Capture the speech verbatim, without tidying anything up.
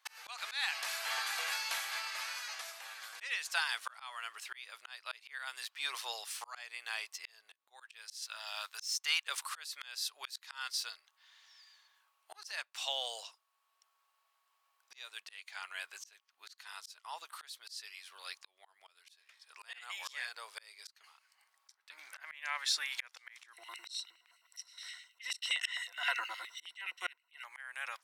Welcome back. It is time for hour number three of Nightlight here on this beautiful Friday night in gorgeous, uh, the state of Christmas, Wisconsin. What was that poll the other day, Conrad, that said Wisconsin? All the Christmas cities were like the warm weather cities. Atlanta, Orlando, yeah. Vegas, come on. I mean, obviously you got the major ones. You just can't, I don't know, you gotta put, you know, Marinette up